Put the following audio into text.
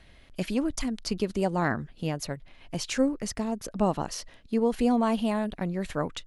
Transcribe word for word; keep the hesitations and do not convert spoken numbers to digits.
"If you attempt to give the alarm," he answered, "as true as God's above us, you will feel my hand on your throat,